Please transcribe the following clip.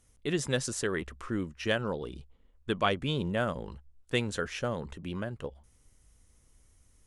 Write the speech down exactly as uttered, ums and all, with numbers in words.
It is necessary to prove generally that by being known, things are shown to be mental.